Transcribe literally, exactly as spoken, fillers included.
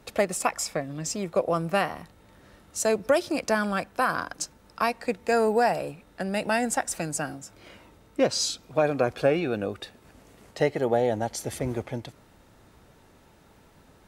to play the saxophone. I see you've got one there. So breaking it down like that, I could go away and make my own saxophone sounds. Yes, why don't I play you a note? Take it away and that's the fingerprint of...